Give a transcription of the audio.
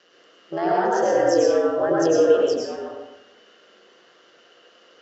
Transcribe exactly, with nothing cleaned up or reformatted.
nine one seven zero one zero eight zero.